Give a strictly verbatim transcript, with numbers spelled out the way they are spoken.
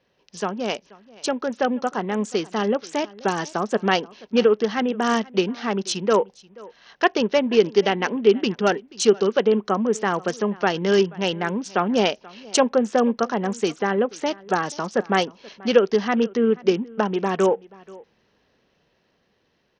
Gió nhẹ. Trong cơn dông có khả năng xảy ra lốc sét và gió giật mạnh, nhiệt độ từ hai mươi ba đến hai mươi chín độ. Các tỉnh ven biển từ Đà Nẵng đến Bình Thuận, chiều tối và đêm có mưa rào và dông vài nơi, ngày nắng, gió nhẹ. Trong cơn dông có khả năng xảy ra lốc sét và gió giật mạnh, nhiệt độ từ hai mươi tư đến ba mươi ba độ.